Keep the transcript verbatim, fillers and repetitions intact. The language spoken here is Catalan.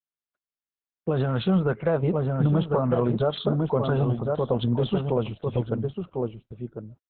Les generacions de crèdit només poden realitzar-se quan s'hagin efectuat els ingressos que la justifiquen.